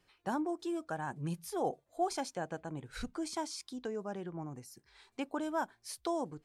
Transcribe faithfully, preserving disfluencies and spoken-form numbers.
暖房器具から熱を放射して温める輻射式と呼ばれるものです。で、これはストーブ